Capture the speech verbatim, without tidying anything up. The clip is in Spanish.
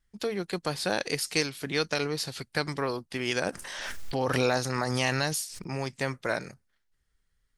Siento yo que pasa es que el frío tal vez afecta en productividad por las mañanas muy temprano.